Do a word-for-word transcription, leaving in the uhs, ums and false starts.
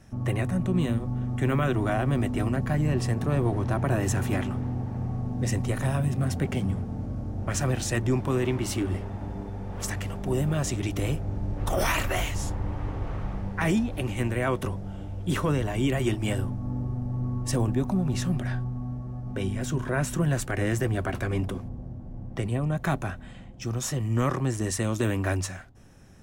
Tenía tanto miedo que una madrugada me metí a una calle del centro de Bogotá para desafiarlo. Me sentía cada vez más pequeño, más a merced de un poder invisible, hasta que no pude más y grité: ¡cobardes! Ahí engendré a otro, hijo de la ira y el miedo. Se volvió como mi sombra. Veía su rastro en las paredes de mi apartamento. Tenía una capa y unos enormes deseos de venganza.